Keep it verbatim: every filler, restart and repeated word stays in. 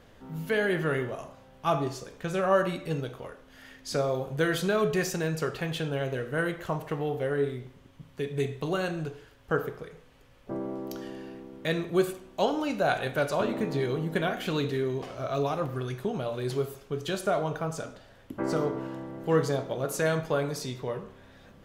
very, very well, obviously, because they're already in the court. So there's no dissonance or tension there. They're very comfortable, very, they, they blend perfectly. And with only that, if that's all you could do, you can actually do a, a lot of really cool melodies with, with just that one concept. So, for example, let's say I'm playing the C chord,